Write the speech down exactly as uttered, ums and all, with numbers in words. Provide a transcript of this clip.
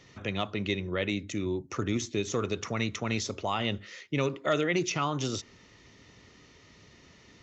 ramping up and getting ready to produce the sort of the twenty twenty supply? And, you know, are there any challenges